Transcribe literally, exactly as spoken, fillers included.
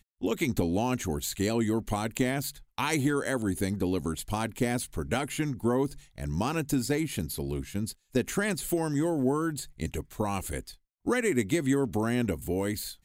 Looking to launch or scale your podcast? I Hear Everything delivers podcast production, growth, and monetization solutions that transform your words into profit. Ready to give your brand a voice?